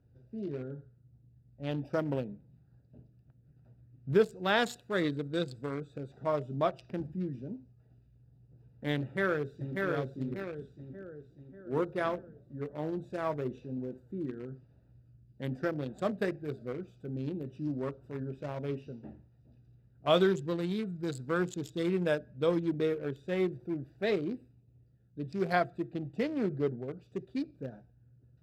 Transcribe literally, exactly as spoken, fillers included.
fear and trembling. This last phrase of this verse has caused much confusion and heresy, heresy, heresy, heresy. Work out your own salvation with fear and trembling. Some take this verse to mean that you work for your salvation. Others believe this verse is stating that though you are saved through faith, that you have to continue good works to keep that